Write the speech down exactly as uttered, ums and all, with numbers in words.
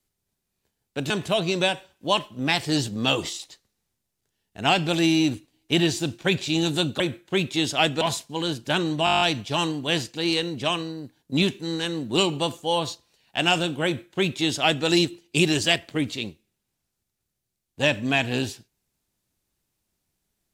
But I'm talking about what matters most. And I believe it is the preaching of the great preachers. I believe the gospel is done by John Wesley and John Newton and Wilberforce and other great preachers. I believe it is that preaching that matters